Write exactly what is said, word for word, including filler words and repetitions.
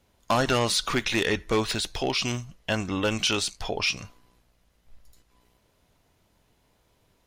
Idas quickly ate both his portion and Lynch's portion.